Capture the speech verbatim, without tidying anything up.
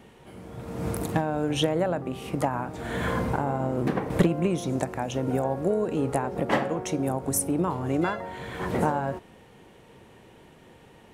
Željela bih da približim, da kažem, jogu i da preporučim jogu svima onima